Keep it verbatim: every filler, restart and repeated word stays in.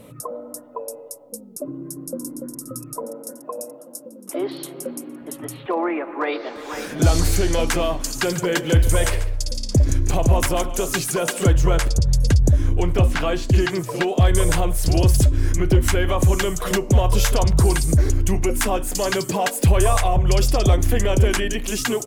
This is the story of Raven. Langfinger da, sein Beyblade weg. Papa sagt, dass ich sehr straight rap. Und das reicht gegen so einen Hanswurst mit dem Flavor von nem Club Mate Stammkunden. Du bezahlst meine Parts teuer, Armleuchter, Langfinger, der lediglich ne